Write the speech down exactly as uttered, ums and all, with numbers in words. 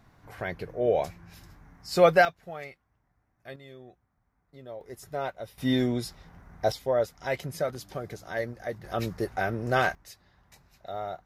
crank it off. So at that point, I knew, you know, it's not a fuse as far as I can tell at this point, because I'm, I, I'm, I'm not, uh,